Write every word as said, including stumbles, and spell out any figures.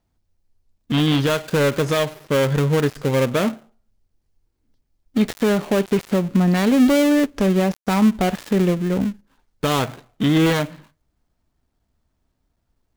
І як казав Григорій Сковорода, якщо я хочу, щоб мене любили, то я сам перший люблю. Так, і